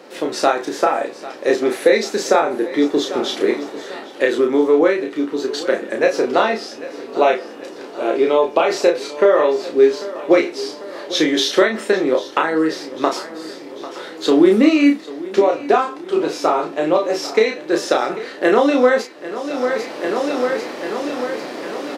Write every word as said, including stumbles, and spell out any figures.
from side to side. As we face the sun, the pupils constrict. As we move away, the pupils expand. And that's a nice, like, uh, you know, biceps curls with weights. So you strengthen your iris muscles. So we need to adapt to the sun and not escape the sun, and only wears, and only wears, and only wears, and only wears.